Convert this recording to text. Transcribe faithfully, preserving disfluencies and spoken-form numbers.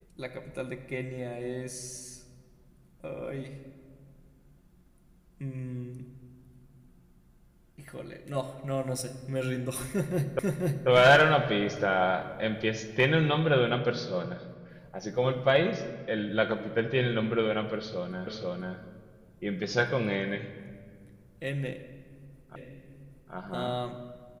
La capital de Kenia es... Ay... Mm, híjole, no, no, no sé, me rindo. Te voy a dar una pista. Empieza, tiene un nombre de una persona. Así como el país, el- la capital tiene el nombre de una persona. persona. Y empieza con N. N. Ajá. Ah,